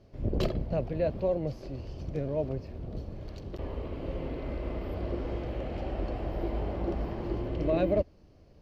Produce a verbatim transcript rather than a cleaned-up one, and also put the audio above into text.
Та, бля, тормоз не робить. Вайбер.